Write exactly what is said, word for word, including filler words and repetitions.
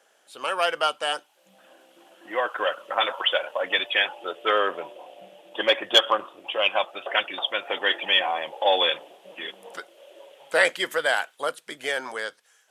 So am I right about that? You are correct, one hundred percent. If I get a chance to serve and to make a difference and try and help this country that's been so great to me, I am all in. Thank you. Thank you for that. Let's begin with